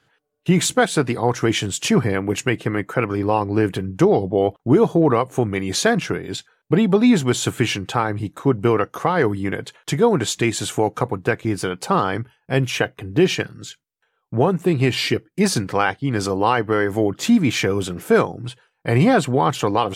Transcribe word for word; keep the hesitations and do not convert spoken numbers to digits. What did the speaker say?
He expects that the alterations to him, which make him incredibly long-lived and durable, will hold up for many centuries, but he believes with sufficient time he could build a cryo unit to go into stasis for a couple decades at a time and check conditions. One thing his ship isn't lacking is a library of old T V shows and films, and he has watched a lot of